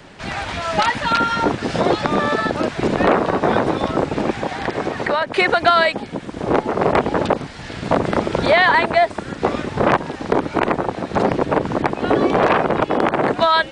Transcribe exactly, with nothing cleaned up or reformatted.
Come on, keep on going. Yeah, Angus. Come on.